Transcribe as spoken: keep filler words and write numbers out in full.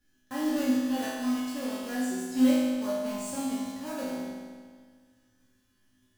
I'm going to cut a ponytail or glasses to make what may sound terrible.